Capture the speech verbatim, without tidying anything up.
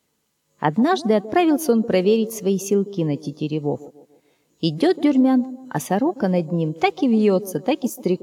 Однажды отправился он проверить свои силки на тетеревов. Идет Дюрмян, а сорока над ним так и вьется, так и стрекочет.